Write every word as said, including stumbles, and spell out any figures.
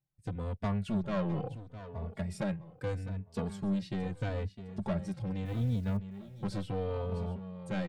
怎么帮助到我、呃、改善跟走出一些在不管是童年的阴影呢，或是说在